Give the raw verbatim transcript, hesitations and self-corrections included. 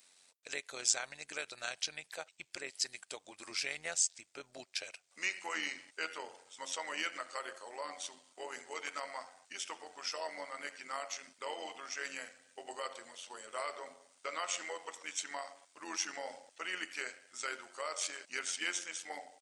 rekao je zamjenik gradonačelnika i predsjednik tog udruženja Stipe Bučar. Mi koji, eto, smo samo jedna karika u lancu ovim godinama, isto pokušavamo na neki način da ovo udruženje obogatimo svojim radom, da našim obrtnicima pružimo prilike za edukacije, jer svjesni smo